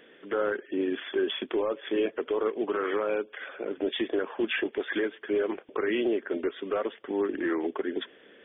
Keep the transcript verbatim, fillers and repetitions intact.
Да, из ситуации, которая угрожает значительно худшим последствиям Украине как государству и украинскому